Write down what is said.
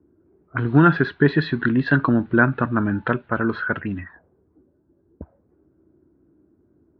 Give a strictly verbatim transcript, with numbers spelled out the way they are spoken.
Algunas especies se utilizan como planta ornamental para los jardines.